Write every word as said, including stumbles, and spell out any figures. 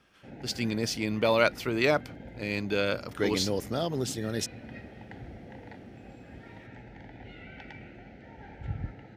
Listening in S E N Ballarat through the app, and uh, of Greg course... Greg in North Melbourne listening on S E N.